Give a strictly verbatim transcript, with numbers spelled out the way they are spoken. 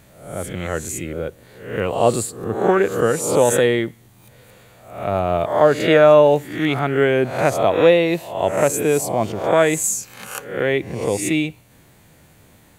Uh, it's gonna be hard to see, but here, I'll just record it first. So I'll say uh, R T L three hundred test.wave. I'll press this once or twice. All right, Control C.